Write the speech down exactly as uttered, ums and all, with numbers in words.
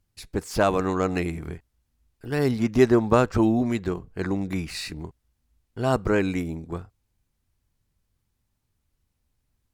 spezzavano la neve. Lei gli diede un bacio umido e lunghissimo, labbra e lingua.